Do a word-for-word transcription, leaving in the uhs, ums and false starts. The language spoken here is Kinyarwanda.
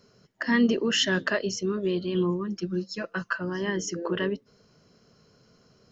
kandi ushaka izimubereye mu bundi buryo akaba yazigura